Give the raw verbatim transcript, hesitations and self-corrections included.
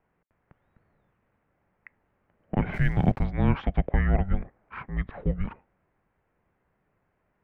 Афина, а ты знаешь, что такое Юрген Шмидхубер?